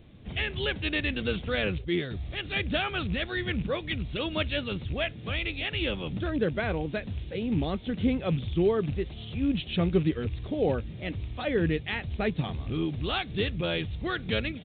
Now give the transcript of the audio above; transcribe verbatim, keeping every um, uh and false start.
and lifted it into the stratosphere. And Saint Thomas never even broken so much as a sweat fighting any of them. During their battle, that same Monster King absorbed this huge chunk of the Earth's core and fired it at Saitama, who blocked it by squirt gunning